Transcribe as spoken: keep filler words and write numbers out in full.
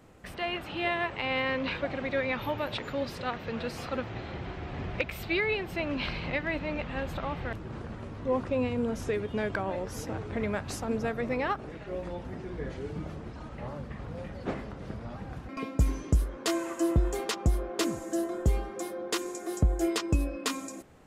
Next day is here and we're going to be doing a whole bunch of cool stuff and just sort of experiencing everything it has to offer. Walking aimlessly with no goals, that pretty much sums everything up.